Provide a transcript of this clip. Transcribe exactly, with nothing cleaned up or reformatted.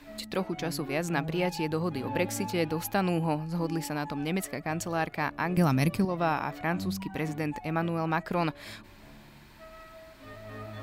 Trochu času viac na prijatie dohody o Brexite, dostanú ho. Zhodli sa na tom nemecká kancelárka Angela Merkelová a francúzsky prezident Emmanuel Macron.